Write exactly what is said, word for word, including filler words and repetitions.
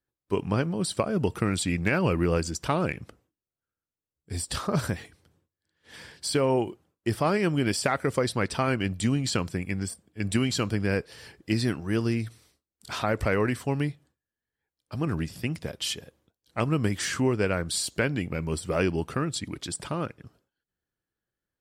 But my most valuable currency now, I realize, is time. Is time. So if I am going to sacrifice my time in doing something in this, in doing something that isn't really high priority for me, I'm going to rethink that shit. I'm going to make sure that I'm spending my most valuable currency, which is time.